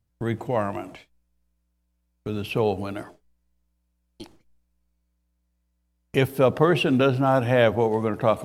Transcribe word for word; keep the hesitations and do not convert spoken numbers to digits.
requirement for the soul winner. If a person does not have what we're going to talk